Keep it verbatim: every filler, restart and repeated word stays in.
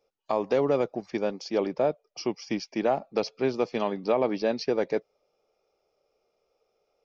El deure de confidencialitat subsistirà després de finalitzar la vigència d'aquest.